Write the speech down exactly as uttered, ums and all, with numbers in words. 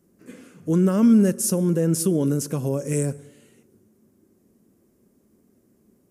Och namnet som den sonen ska ha är